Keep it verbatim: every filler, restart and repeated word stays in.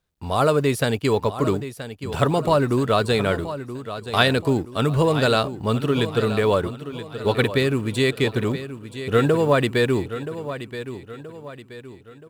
మాళవదేశానికి ఒకప్పుడు ధర్మపాలుడు రాజైనాడు. ఆయనకు అనుభవం గల మంత్రులిద్దరుండేవారు. ఒకడి పేరు విజయకేతుడు, రెండవ వాడి పేరు రెండవ వాడి పేరు రెండవ వాడి పేరు